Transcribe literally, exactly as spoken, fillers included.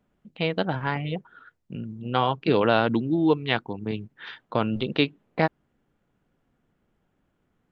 nghe rất là hay á. Ừ, nó kiểu là đúng gu âm nhạc của mình. Còn những cái ca